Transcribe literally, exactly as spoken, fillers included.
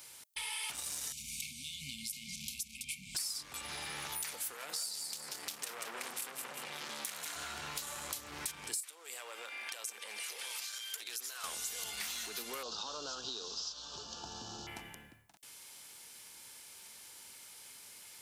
use these as metrics. But for us, there are winning formula. The story, however, doesn't end here. Because now, with the world hot on our heels,